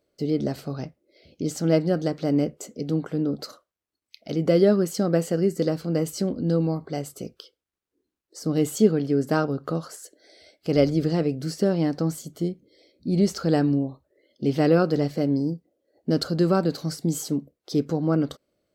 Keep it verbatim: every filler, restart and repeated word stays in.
ateliers de la forêt. Ils sont l'avenir de la planète et donc le nôtre. Elle est d'ailleurs aussi ambassadrice de la fondation No More Plastic. Son récit relié aux arbres corses, qu'elle a livré avec douceur et intensité, illustre l'amour, les valeurs de la famille, notre devoir de transmission, qui est pour moi notre